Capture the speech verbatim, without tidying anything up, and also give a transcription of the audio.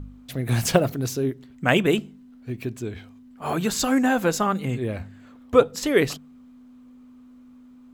We're going to turn up in a suit. Maybe. He could do. Oh, you're so nervous, aren't you? Yeah. But seriously.